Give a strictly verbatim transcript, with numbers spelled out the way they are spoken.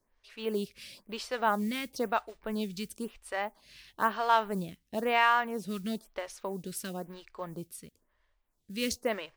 chvílích, když se vám ne třeba úplně vždycky chce a hlavně reálně zhodnoťte svou dosavadní kondici. Věřte mi,